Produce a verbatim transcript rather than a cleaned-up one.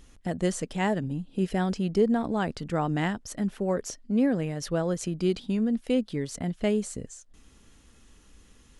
At this academy, he found he did not like to draw maps and forts nearly as well as he did human figures and faces.